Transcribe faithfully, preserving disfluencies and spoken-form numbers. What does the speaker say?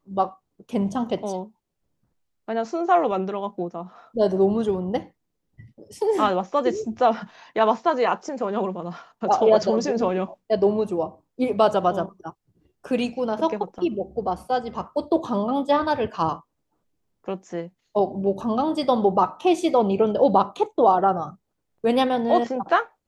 막 괜찮겠지. 어. 그냥 순살로 만들어 갖고 오자. 나 너무 좋은데? 아, 마사지 진짜. 야, 마사지 아침 저녁으로 받아. 아, 저, 야, 점심 너무, 저녁. 야, 너무 좋아. 일, 맞아, 맞아, 어. 맞아. 그리고 나서 커피 받자. 먹고 마사지 받고 또 관광지 하나를 가. 그렇지. 어, 뭐 관광지든 뭐 마켓이든 이런데, 어, 마켓도 알아, 나. 왜냐면은. 어, 진짜?